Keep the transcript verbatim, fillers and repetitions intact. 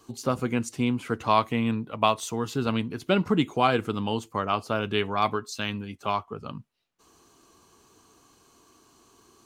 stuff against teams for talking and about sources? I mean, it's been pretty quiet for the most part outside of Dave Roberts saying that he talked with them.